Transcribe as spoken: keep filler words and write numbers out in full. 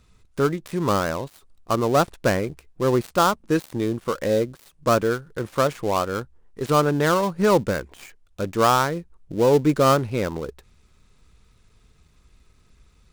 thirty-two miles, on the left bank, where we stopped this noon for eggs, butter, and fresh water, is on a narrow hill bench, a dry, woe-begone hamlet.